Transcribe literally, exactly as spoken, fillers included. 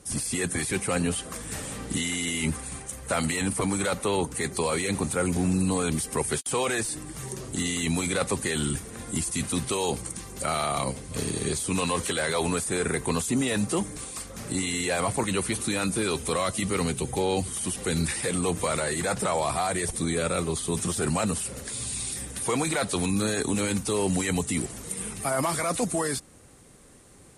diecisiete, dieciocho años, y también fue muy grato que todavía encontré a alguno de mis profesores, y muy grato que el instituto, uh, eh, es un honor que le haga a uno este reconocimiento, y además porque yo fui estudiante de doctorado aquí, pero me tocó suspenderlo para ir a trabajar y a estudiar a los otros hermanos. Fue muy grato, un, un evento muy emotivo. Además grato pues